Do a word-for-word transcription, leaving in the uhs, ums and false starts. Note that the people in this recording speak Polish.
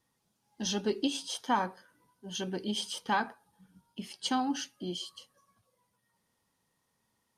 Żeby iść tak, żeby iść tak i wciąż iść.